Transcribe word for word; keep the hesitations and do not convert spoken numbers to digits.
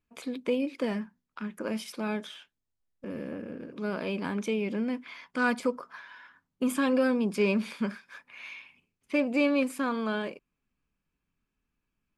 Tatil değil de arkadaşlarla eğlence yerine daha çok insan görmeyeceğim, sevdiğim insanla